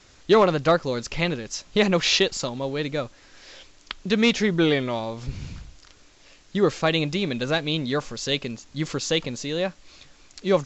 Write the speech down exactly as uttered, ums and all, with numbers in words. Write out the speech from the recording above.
You're one of the Dark Lord's candidates. Yeah, no shit, Soma. Way to go. Dmitry Blyanov. You were fighting a demon. Does that mean you're forsaken? You've forsaken Celia? You have